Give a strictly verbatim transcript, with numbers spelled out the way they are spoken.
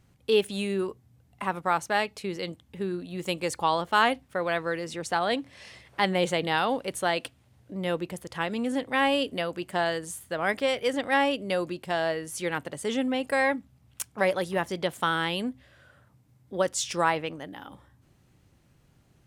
if you have a prospect who's in, who you think is qualified for whatever it is you're selling, and they say no, it's like, no, because the timing isn't right. No, because the market isn't right. No, because you're not the decision maker, right? Like you have to define what's driving the no.